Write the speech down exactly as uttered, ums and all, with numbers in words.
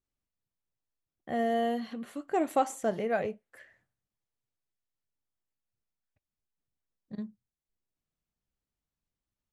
أه بفكر افصل، ايه رأيك؟ مم.